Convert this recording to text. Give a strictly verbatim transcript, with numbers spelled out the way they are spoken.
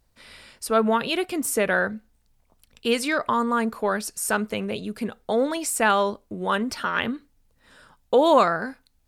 So I want you to consider, is your online course something that you can only sell one time, or